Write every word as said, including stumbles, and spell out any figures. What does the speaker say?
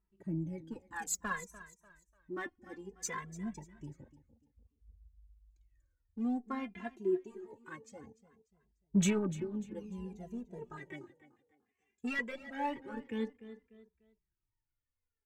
खंडहर के आसपास मत भरी चांदनी जगती हो। मुंह पर ढक लेती हो आंचल, जो ढूंढ रहे रवि पर बादल, या दिन भर उड़कर